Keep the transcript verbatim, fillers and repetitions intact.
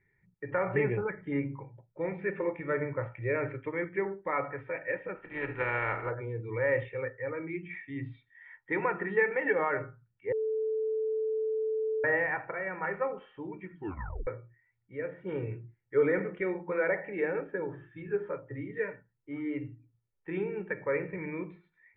Eu tava Diga. pensando aqui, co- como você falou que vai vir com as crianças, eu tô meio preocupado, porque essa, essa trilha da Lagoinha do Leste, ela, ela é meio difícil. Tem uma trilha melhor, é a praia mais ao sul de Floripa. E assim, eu lembro que eu, quando eu era criança, eu fiz essa trilha e trinta, quarenta minutos.